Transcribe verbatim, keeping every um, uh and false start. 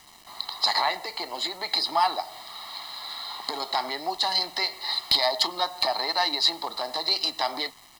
O sea, que hay gente que no sirve y que es mala. Pero también mucha gente que ha hecho una carrera y es importante allí y también